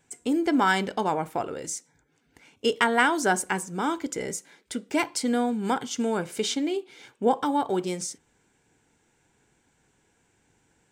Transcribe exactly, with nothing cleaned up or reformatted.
in the mind of our followers. It allows us as marketers to get to know much more efficiently what our audience